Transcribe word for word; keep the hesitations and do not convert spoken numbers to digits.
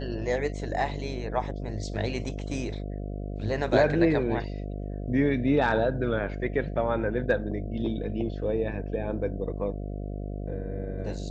لعبت في الاهلي راحت من الاسماعيلي دي كتير. قول لنا لا بقى كده دي كام مش واحد. دي دي على قد ما هفتكر. طبعا هنبدأ من الجيل القديم شوية، هتلاقي عندك بركات. ده آه